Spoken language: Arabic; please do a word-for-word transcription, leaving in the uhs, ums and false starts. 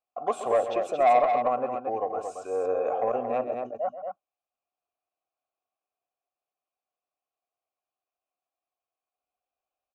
بص هو تشيلسي انا اعرف ان هو نادي كوره، بس آه، حوار ان هي نادي ده.